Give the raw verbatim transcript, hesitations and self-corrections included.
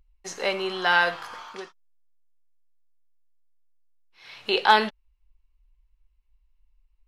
any lag with he and